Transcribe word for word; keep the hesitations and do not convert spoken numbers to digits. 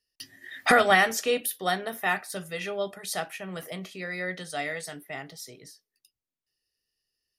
Her landscapes blend the facts of visual perception with interior desires and fantasies.